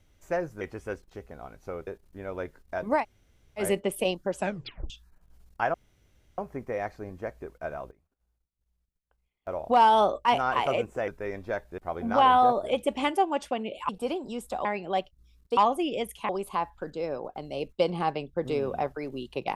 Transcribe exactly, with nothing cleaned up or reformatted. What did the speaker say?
says that it just says chicken on it. So it, you know, like at, right. Is right? it the same percentage? I don't. I don't think they actually inject it at Aldi at all. Well, I, not, it doesn't I, say that they inject it. Probably not. Well, injected. It depends on which one. I didn't used to like the Aldi is always have Purdue, and they've been having Purdue mm. every week again.